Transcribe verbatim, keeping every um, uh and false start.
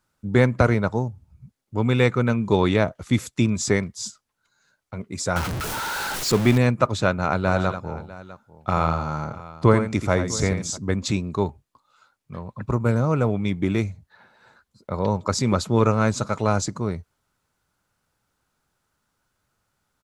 Benta rin ako. Bumili ko ng Goya, fifteen cents ang isa. So, binenta ko siya, naalala ko, uh, twenty-five cents, benchingko. No? Ang problema, wala bumibili. Ako, kasi mas mura nga sa kaklase ko eh.